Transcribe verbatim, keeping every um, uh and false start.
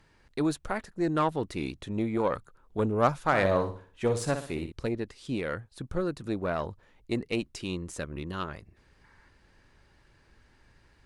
It was practically a novelty to New York when Raphael Josephi played it here superlatively well in eighteen seventy-nine.